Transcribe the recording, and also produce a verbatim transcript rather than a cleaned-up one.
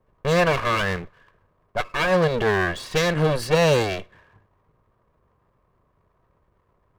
Anaheim, the Islanders, San Jose,